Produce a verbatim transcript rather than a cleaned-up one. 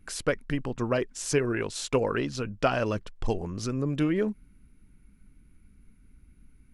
expect people to write serial stories or dialect poems in them, do you?